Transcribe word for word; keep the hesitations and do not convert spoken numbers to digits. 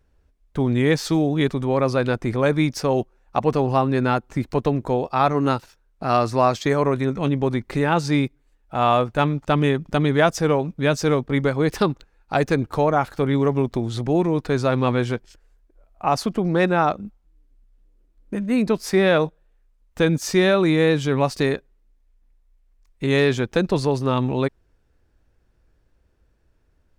tu nie sú, je tu dôraz aj na tých Levícov a potom hlavne na tých potomkov Árona, a zvlášť jeho rodiny, oni boli kňazi, a tam, tam, je, tam je viacero, viacero príbehov, je tam aj ten Korach, ktorý urobil tú vzbúru, to je zaujímavé, že a sú tu mená, nie je to cieľ, ten cieľ je, že vlastne je, že tento zoznam